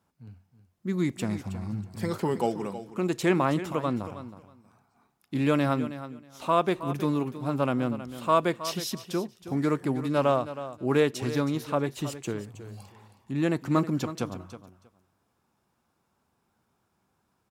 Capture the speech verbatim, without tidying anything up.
미국 입장에서는. 생각해보니까 억울함. 그런데 제일 많이 털어간 나라. 일 년에 한 사백, 우리 돈으로 환산하면 사백칠십조? 공교롭게 우리나라 올해 재정이 사백칠십조예요. 일 년에 그만큼 적자가 나.